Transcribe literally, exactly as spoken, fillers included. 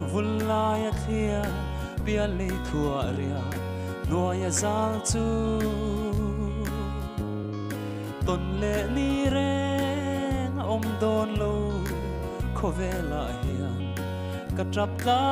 vun lai a khia bia le thua ria noya zal chu ton le ni reng om don lo khovela hian ka trap ka